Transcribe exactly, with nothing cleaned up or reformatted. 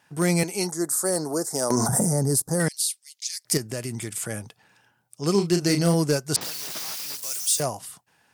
bring an injured friend with him, and his parents rejected that injured friend. Little did they know that the son was talking about himself.